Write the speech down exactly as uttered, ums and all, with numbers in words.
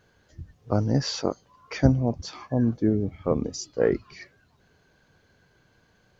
Vanessa cannot undo her mistake.